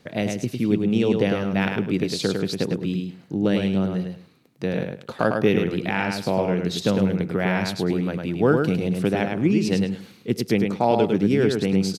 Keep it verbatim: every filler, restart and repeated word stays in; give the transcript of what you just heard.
as if you would kneel down, that would be the surface that would be laying on the the carpet or the asphalt or the stone or the grass where you might be working. And for that reason, it's been called over the years things